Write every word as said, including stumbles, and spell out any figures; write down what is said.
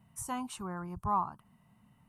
sanctuary abroad.